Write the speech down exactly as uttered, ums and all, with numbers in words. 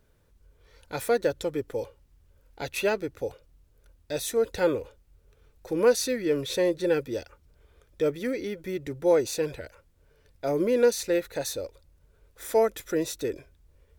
Afagyato bepɔ, Atwea bepɔ, Asuo Tano, Kumasi Wiemhyɛn Gyinabea, W E B Du Bois Center, Elmina Slave Castle, Fort Princeton,